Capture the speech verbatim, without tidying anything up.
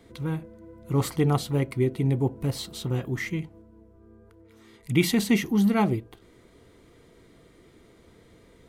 Tve, rostlina své květy nebo pes své uši? Když se chceš uzdravit,